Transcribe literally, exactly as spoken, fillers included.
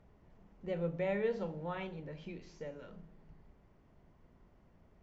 there were barrels of wine in the huge cellar